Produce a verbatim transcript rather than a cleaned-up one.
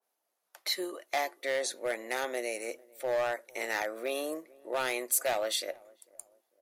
Two actors were nominated for an Irene Ryan Scholarship.